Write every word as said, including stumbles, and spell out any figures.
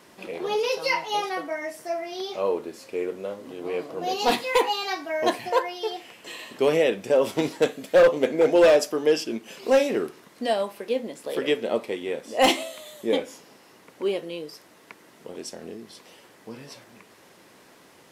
Caleb. When is your anniversary? Oh, does Caleb know? Do we have permission? When is your anniversary? Go ahead, tell them, tell them, and then we'll ask permission later. No, forgiveness later. Forgiveness. Okay, yes, yes. We have news. What is our news? What is our news?